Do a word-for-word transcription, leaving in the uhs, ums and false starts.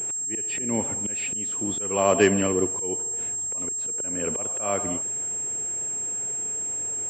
Většinu dnešní schůze vlády měl v rukou pan vicepremiér Barták.